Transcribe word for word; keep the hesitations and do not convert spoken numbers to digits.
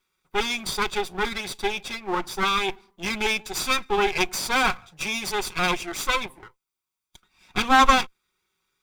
Things such as Moody's teaching would say you need to simply accept Jesus as your Savior. And while that